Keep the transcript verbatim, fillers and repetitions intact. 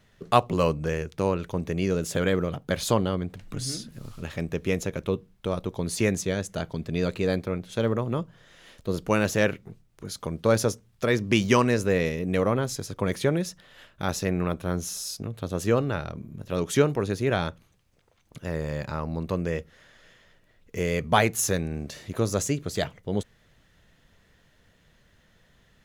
upload de todo el contenido del cerebro a la persona, pues uh-huh. la gente piensa que to- toda tu conciencia está contenido aquí dentro en tu cerebro, ¿no? Entonces pueden hacer, pues con todas esas tres billones de neuronas, esas conexiones, hacen una trans, ¿no? translación, a, a traducción, por así decir, a, eh, a un montón de eh, bytes and, y cosas así. Pues ya, podemos...